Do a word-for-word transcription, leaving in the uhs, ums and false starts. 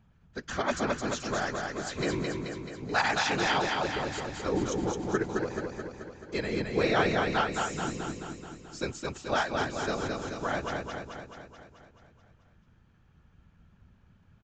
The consequence of this track was him, him, him, him lashing out against those who were critical of him in a way I had not seen since the flat myself graduated.